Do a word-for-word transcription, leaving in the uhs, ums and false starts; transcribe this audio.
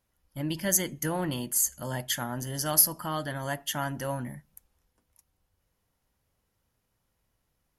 And because it "donates" electrons, it is also called an electron donor.